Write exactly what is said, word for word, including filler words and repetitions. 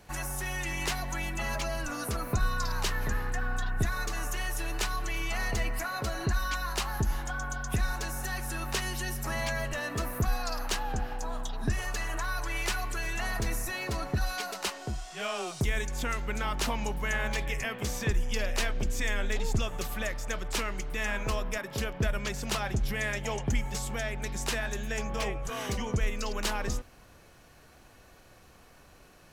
Turn when I come around, nigga, every city, yeah, every town. Ladies love the flex, never turn me down. Know I got a drip that'll make somebody drown. Yo, peep the swag, nigga, style and lingo. You already know when how this